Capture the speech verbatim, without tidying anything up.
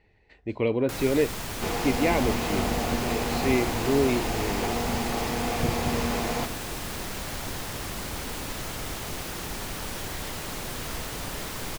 di collaborazione, chiediamoci se noi